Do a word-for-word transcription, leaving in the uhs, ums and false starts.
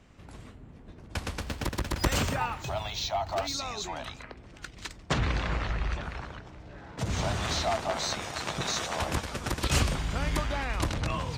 Friendly Shock R C is ready. Friendly Shock R C has been destroyed. Tango down. Oh.